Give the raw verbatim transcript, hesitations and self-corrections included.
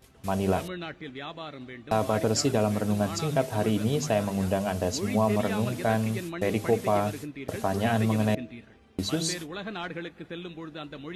Manila. Sahabat Resi, dalam renungan singkat hari ini saya mengundang Anda semua merenungkan perikopa pertanyaan mengenai Yesus